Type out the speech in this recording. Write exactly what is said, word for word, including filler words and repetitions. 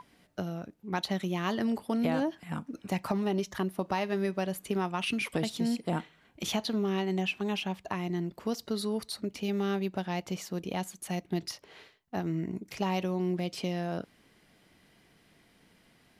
äh, Material im Grunde. Ja, ja. Da kommen wir nicht dran vorbei, wenn wir über das Thema Waschen sprechen. Richtig, ja. Ich hatte mal in der Schwangerschaft einen Kurs besucht zum Thema, wie bereite ich so die erste Zeit mit ähm, Kleidung, welche